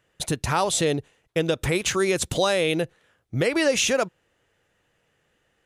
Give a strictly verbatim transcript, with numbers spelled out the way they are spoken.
to Towson in the Patriots plane. Maybe they should have